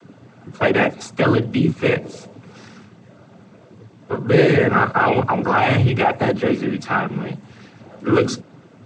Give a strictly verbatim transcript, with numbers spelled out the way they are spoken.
Play that stellar defense. But man, I, I, I'm glad he got that jersey retired, man. It looks